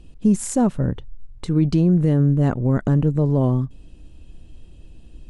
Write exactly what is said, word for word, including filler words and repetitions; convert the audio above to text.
He suffered to redeem them that were under the law,